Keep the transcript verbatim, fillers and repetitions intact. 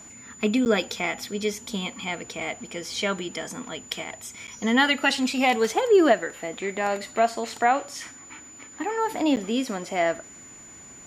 I do like cats. We just can't have a cat because Shelby doesn't like cats. And another question she had was, have you ever fed your dogs Brussels sprouts? I don't know if any of these ones have.